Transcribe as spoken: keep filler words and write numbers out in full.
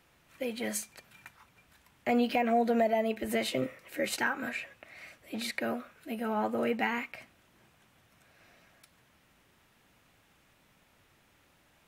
They just, and you can hold them at any position for stop motion. They just go, they go all the way back.